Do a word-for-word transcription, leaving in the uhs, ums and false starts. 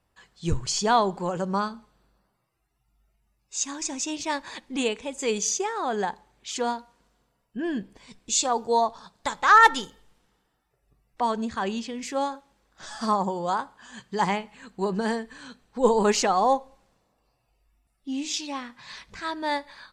有效果了吗？小小先生咧开嘴笑了，说：“嗯，效果大大的。”包尼好医生说：“好啊，来，我们握握手。”于是啊，他们